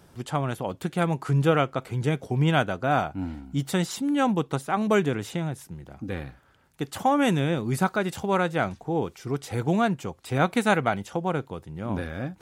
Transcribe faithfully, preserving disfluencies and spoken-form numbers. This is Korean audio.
그 차원에서 어떻게 하면 근절할까 굉장히 고민하다가 음. 이천십 년부터 쌍벌제를 시행했습니다. 네. 처음에는 의사까지 처벌하지 않고 주로 제공한 쪽, 제약회사를 많이 처벌했거든요. 네.